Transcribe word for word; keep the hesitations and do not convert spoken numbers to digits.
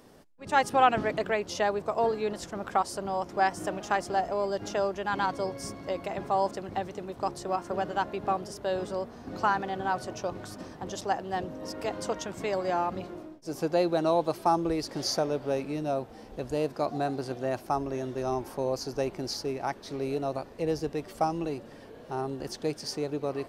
We try to put on a, a great show. We've got all the units from across the Northwest, and we try to let all the children and adults uh, get involved in everything we've got to offer, whether that be bomb disposal, climbing in and out of trucks, and just letting them get touch and feel the army. It's a day when all the families can celebrate, you know, if they've got members of their family in the armed forces, they can see actually, you know, that it is a big family, and it's great to see everybody